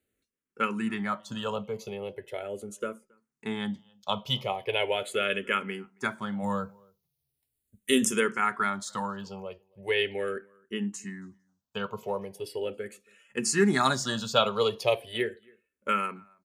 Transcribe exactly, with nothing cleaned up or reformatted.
uh, leading up to the Olympics and the Olympic trials and stuff, and on Peacock, and I watched that, and it got me definitely more into their background stories and like way more into their performance this Olympics. And Suni honestly has just had a really tough year. Um,